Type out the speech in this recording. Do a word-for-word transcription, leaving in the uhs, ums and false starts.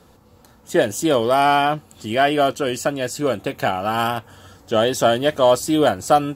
超人思路啦，而家呢個最新嘅超人 Tikka 啦，仲有上一個超人新